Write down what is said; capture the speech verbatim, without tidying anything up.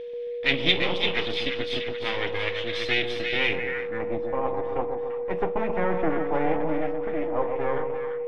And he also has a secret superpower that actually saves the day. You know, his father. So it's a fun character to play. I mean, it's pretty out there.